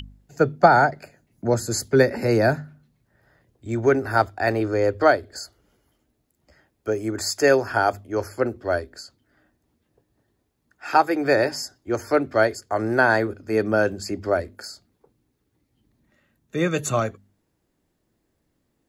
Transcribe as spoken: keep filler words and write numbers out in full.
If the back was to split here, you wouldn't have any rear brakes, but you would still have your front brakes. Having this, your front brakes are now the emergency brakes. The other type